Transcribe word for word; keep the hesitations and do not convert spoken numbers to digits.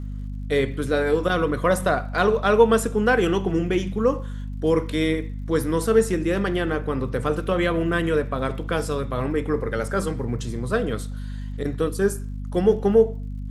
eh, pues la deuda a lo mejor hasta algo, algo más secundario, ¿no? Como un vehículo, porque pues no sabes si el día de mañana, cuando te falte todavía un año de pagar tu casa o de pagar un vehículo, porque las casas son por muchísimos años. Entonces, ¿cómo, cómo